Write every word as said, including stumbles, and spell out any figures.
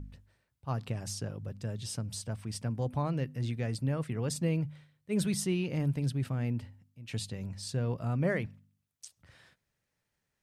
podcast. So, but uh, just some stuff we stumble upon that, as you guys know, if you're listening, things we see and things we find interesting. So, uh, Mary,